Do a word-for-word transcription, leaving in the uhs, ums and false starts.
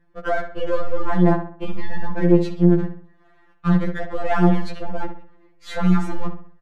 ഇതൊന്നുമല്ല എന്നാണ് നമ്മൾ രക്ഷിക്കുന്നത്. ആദ്യത്തെ പോലെ ആലോചിക്കുമ്പോൾ ശ്വാസമോ